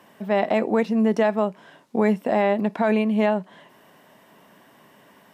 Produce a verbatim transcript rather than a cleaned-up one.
Uh, Outwitting the Devil with uh, Napoleon Hill.